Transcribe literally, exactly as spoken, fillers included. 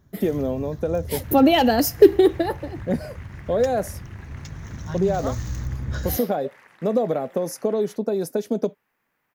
Mną, no telepie. Podjadasz. O jest. Podjadę. Posłuchaj, no dobra, to skoro już tutaj jesteśmy, to